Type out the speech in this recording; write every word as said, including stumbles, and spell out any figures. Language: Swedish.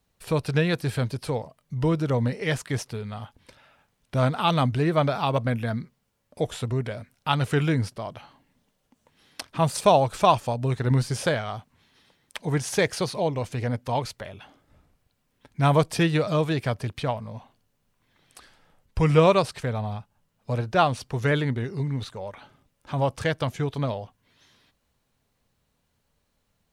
fyrtionio till femtiotvå bodde de i Eskilstuna, där en annan blivande ABBA-medlem också bodde, Anne-Frid Lyngstad. Hans far och farfar brukade musicera och vid sex års ålder fick han ett dragspel. När han var tio övergick han till piano. På lördagskvällarna var det dans på Vällingby ungdomsgård. Han var tretton fjorton år.